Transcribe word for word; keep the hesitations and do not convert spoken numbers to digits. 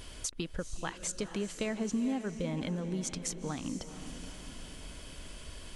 be perplexed if the affair has never been in the least explained.